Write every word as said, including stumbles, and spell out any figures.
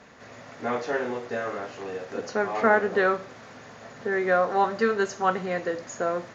Now turn and look down, actually. At the That's what I'm trying to do. There we go. Well, I'm doing this one-handed, so...